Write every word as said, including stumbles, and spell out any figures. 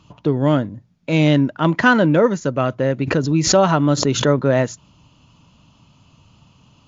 the run. And I'm kind of nervous about that because we saw how much they struggle at